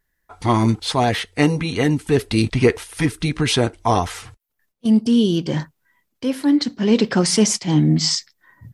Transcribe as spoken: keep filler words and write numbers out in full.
com slash N B N fifty to get fifty percent off. Indeed, different political systems,